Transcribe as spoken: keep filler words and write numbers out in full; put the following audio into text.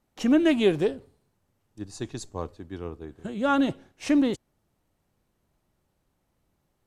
Kiminle girdi? yedi sekiz parti bir aradaydı. Yani şimdi